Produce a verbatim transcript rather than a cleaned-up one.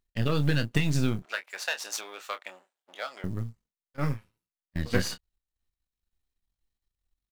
It's always been a thing since we, like I said, since we were fucking younger, bro. Oh. It's just